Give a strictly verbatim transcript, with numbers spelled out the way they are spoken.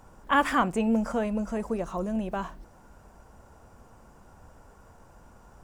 อาถามจริงมึงเคยมึงเคยคุยกับเขาเรื่องนี้ปะ